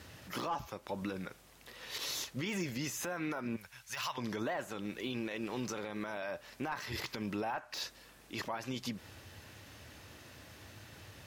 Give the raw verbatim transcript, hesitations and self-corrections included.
grave Probleme. Wie Sie wissen, Sie haben gelesen in, in unserem äh, Nachrichtenblatt, ich weiß nicht, die